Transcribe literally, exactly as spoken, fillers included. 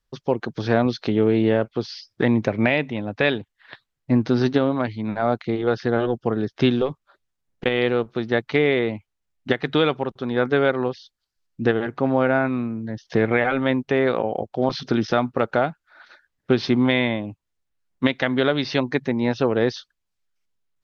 pues porque pues eran los que yo veía pues en internet y en la tele. Entonces yo me imaginaba que iba a ser algo por el estilo, pero pues ya que ya que tuve la oportunidad de verlos, de ver cómo eran este realmente o, o cómo se utilizaban por acá, pues sí me me cambió la visión que tenía sobre eso.